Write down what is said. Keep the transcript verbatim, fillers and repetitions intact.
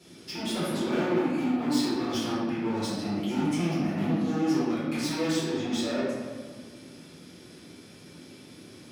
C'è stato swearing when you understand people listen to the eighties and then because yes, as you said,